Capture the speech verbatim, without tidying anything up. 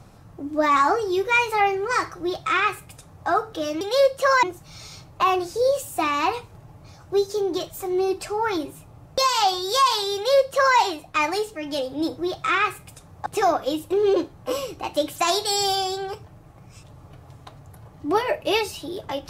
Well, you guys are in luck. We asked Oaken new toys, and he said we can get some new toys. Yay, yay, new toys! At least we're getting new. We asked toys. That's exciting. Where is he? I